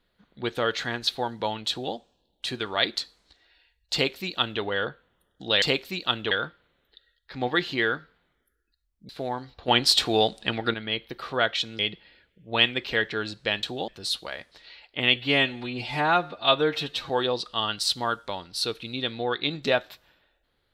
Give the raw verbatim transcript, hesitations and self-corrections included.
with our transform bone tool to the right, take the underwear layer, take the underwear, come over here, form points tool, and we're going to make the correction made when the character is bent tool this way. And again, we have other tutorials on SmartBones, so if you need a more in-depth